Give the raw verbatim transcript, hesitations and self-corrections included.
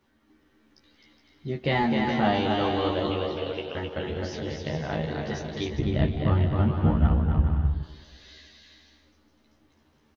You can try lower values for different values. Instead, I'll just keep it at zero point one four now.